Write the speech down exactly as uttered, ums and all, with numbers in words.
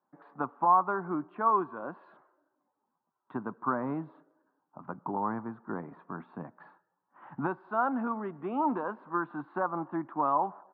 The Father who chose us to the praise of the glory of His grace, verse six. The Son who redeemed us, verses seven through twelve,